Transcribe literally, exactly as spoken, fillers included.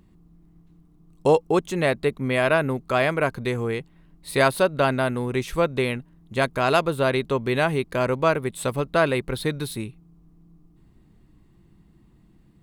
ਉਹ ਉੱਚ ਨੈਤਿਕ ਮਿਆਰਾਂ ਨੂੰ ਕਾਇਮ ਰੱਖਦੇ ਹੋਏ ਸਿਆਸਤਦਾਨਾਂ ਨੂੰ ਰਿਸ਼ਵਤ ਦੇਣ ਜਾਂ ਕਾਲਾਬਾਜ਼ਾਰੀ ਤੋਂ ਬਿਨਾਂ ਹੀ ਕਾਰੋਬਾਰ ਵਿੱਚ ਸਫ਼ਲਤਾ ਲਈ ਪ੍ਰਸਿੱਧ ਸੀ।